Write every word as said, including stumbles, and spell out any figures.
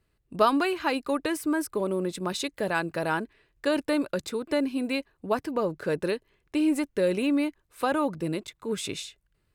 بمبئی ہایی کورٹَس منٛز قونوٗنٕچ مشق کران کران کٔر تٔمۍ اچھوتن ہٕنٛدِ ووٚتھٕ بَو خٲطرٕ تہنٛزِ تعلیٖمہِ فروغ دِنٕچ کوٗشش۔